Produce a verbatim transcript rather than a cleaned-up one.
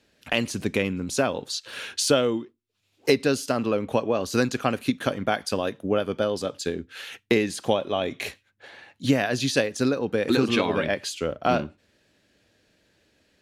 entered the game themselves. So it does stand alone quite well. So then to kind of keep cutting back to like whatever Bell's up to is quite like, yeah, as you say, it's a little bit, a little, a little bit extra. Uh, mm.